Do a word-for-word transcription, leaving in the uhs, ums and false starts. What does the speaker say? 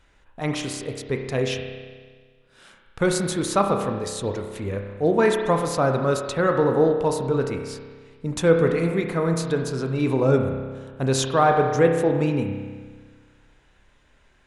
Anxious expectation. Persons who suffer from this sort of fear always prophesy the most terrible of all possibilities, interpret every coincidence as an evil omen, and ascribe a dreadful meaning